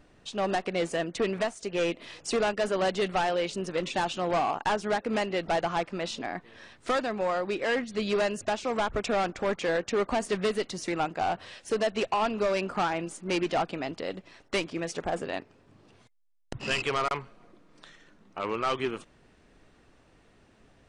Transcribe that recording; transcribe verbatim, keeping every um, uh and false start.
mechanism to investigate Sri Lanka's alleged violations of international law, as recommended by the High Commissioner. Furthermore, we urge the U N Special Rapporteur on Torture to request a visit to Sri Lanka so that the ongoing crimes may be documented. Thank you, Mister President. Thank you, Madam. I will now give the